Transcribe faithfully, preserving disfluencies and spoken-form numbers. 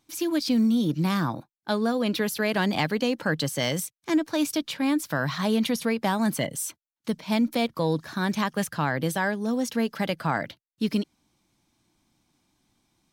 See what you need now. A low interest rate on everyday purchases and a place to transfer high interest rate balances. The PenFed Gold Contactless Card is our lowest rate credit card. You can